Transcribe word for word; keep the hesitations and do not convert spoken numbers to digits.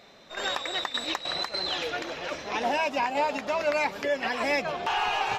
على الهادي على الهادي الدوري رايح فين؟ على الهادي.